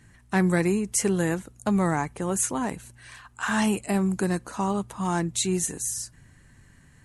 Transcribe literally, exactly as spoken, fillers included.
I'm ready to live a miraculous life. I am going to call upon Jesus.